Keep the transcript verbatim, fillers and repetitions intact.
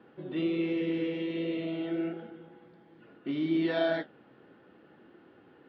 الدين إياك